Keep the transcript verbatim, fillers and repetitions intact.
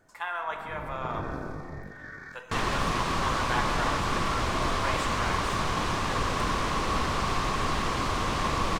It's kind of like you have um, the thing that's in the background, racetracks.